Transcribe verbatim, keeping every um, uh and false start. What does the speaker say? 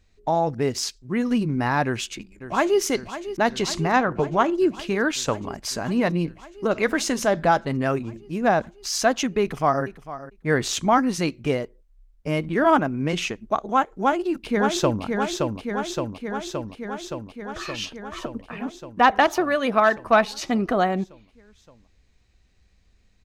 all this really matters to you. Why does it not just matter, but why do you care so much, Sonny? I mean, look, ever since I've gotten to know you, you have such a big heart. You're as smart as they get, and you're on a mission. Why? Why, why do you care so much? Care so much? Care so much? Care so much? Care so much? Care so much? That that's a really hard question, Glenn.